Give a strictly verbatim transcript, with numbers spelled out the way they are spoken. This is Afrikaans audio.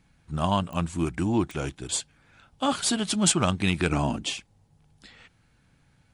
Na 'n antwoord doodluiters. Ag, sit dit sommer so lank in die garage.